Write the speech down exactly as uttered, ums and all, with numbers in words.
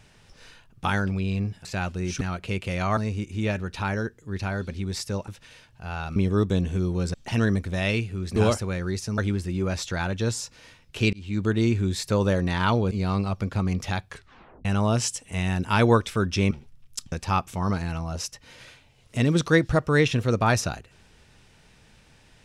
Byron Wien, sadly, sure. now at K K R. He, he had retired, retired, but he was still. Uh, Mee Rubin, who was Henry McVeigh, who's passed sure. away recently. He was the U S strategist. Katie Huberty, who's still there now, a young up-and-coming tech analyst. And I worked for James, the top pharma analyst. And it was great preparation for the buy side.